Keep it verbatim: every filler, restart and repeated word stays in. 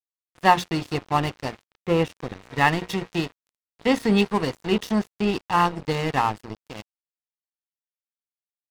zašto ih je ponekad teško razgraničiti, gde su njihove sličnosti, a gde razlike.